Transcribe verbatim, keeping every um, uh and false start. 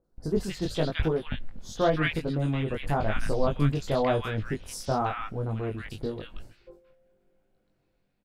So this is just going to put it straight into the memory of the cutter, so I can just go over and hit start when I'm ready to do it.